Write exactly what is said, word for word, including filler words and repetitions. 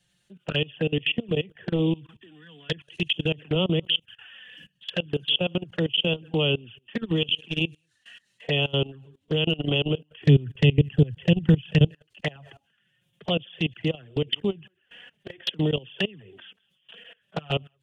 I said, if you make, who in real life teaches economics, said that seven percent was too risky and ran an amendment to take it to a ten percent cap plus C P I, which would make some real savings. Uh,